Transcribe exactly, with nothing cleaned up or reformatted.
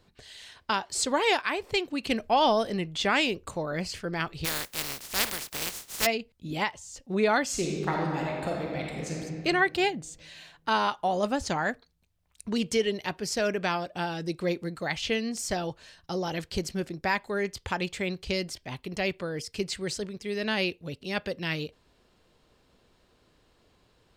Uh, Soraya, I think we can all, in a giant chorus from out here in cyberspace, say, yes, we are seeing problematic coping mechanisms in our kids. Uh, all of us are. We did an episode about uh, the Great Regression. So a lot of kids moving backwards, potty trained kids back in diapers, kids who were sleeping through the night, waking up at night.